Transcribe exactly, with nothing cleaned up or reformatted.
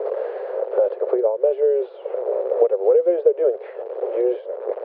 uh, to complete all measures, whatever, whatever it is they're doing, use